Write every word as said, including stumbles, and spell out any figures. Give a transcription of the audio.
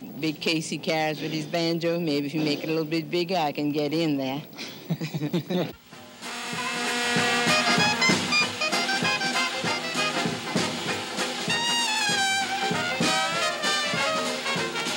Big case he carries with his banjo. Maybe if you make it a little bit bigger, I can get in there.